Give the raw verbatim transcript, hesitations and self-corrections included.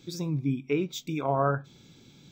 using the H D R